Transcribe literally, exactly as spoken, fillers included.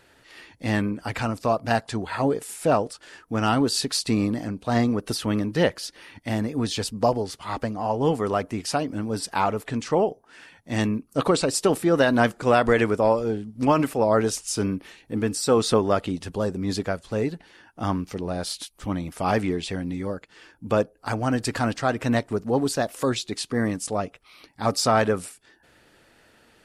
And I kind of thought back to how it felt when I was sixteen and playing with the Swingin' Dicks. And it was just bubbles popping all over, like the excitement was out of control. And of course, I still feel that. And I've collaborated with all uh, wonderful artists and, and been so, so lucky to play the music I've played um, for the last twenty-five years here in New York. But I wanted to kind of try to connect with what was that first experience like outside of